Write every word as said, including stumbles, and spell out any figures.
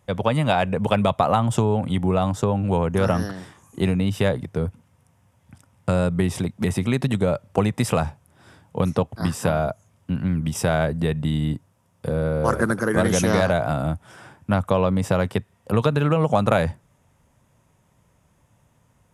Ya pokoknya nggak ada, bukan bapak langsung, ibu langsung bahwa dia orang hmm. Indonesia gitu. Uh, basically, basically itu juga politis lah untuk uh-huh. bisa mm, bisa jadi uh, warga negara Indonesia. Warga negara. Uh. Nah kalau misalnya kita, lu kan tadi lu bilang lu kontra ya?